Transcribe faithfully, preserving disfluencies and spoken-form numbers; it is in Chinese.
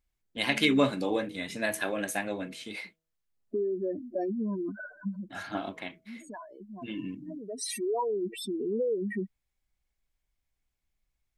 你还可以问很多问题，现在才问了三个问题。对对对，短信嘛。OK。想一下，嗯嗯，那你的使用频率是？